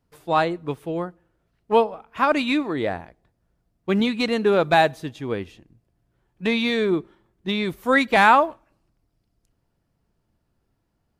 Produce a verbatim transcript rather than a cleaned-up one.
flight before. Well, how do you react when you get into a bad situation? Do you, do you freak out?